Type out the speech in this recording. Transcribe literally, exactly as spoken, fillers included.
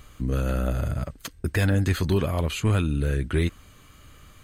كان عندي فضول أعرف شو هالجريت